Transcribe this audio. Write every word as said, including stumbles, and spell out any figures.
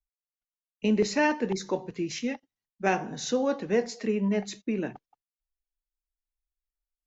Yn de saterdeiteskompetysje waarden in soad wedstriden net spile.